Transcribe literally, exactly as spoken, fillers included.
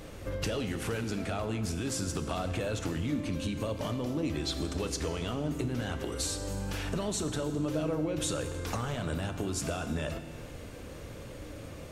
Tell your friends and colleagues this is the podcast where you can keep up on the latest with what's going on in Annapolis. And also tell them about our website, eye on annapolis dot net.